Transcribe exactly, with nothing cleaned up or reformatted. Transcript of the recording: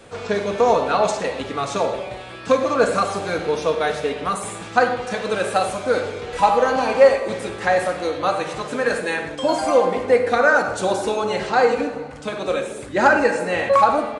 ということを直していきましょう。ということで早速ご紹介していきます。はい、ということで早速かぶらないで打つ対策、まずひとつめですね、トスを見てから助走に入るということです。やはりですね、かぶっ